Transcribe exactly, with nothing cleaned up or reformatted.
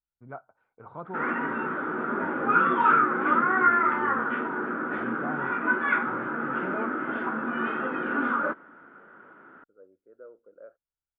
لا، الخطوة اليمين والشمال يعني تعمل زي كده زي كده وفي الآخر